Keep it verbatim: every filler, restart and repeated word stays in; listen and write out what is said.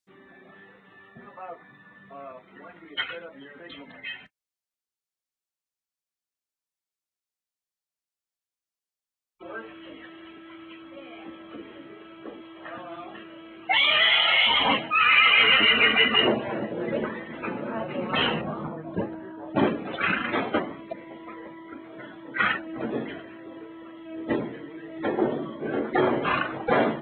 How about uh, when do you set up your signal?